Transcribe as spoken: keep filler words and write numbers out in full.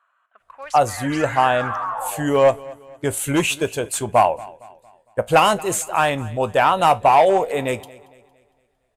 Asylheim für Geflüchtete zu bauen. Geplant ist ein moderner Bau, Energie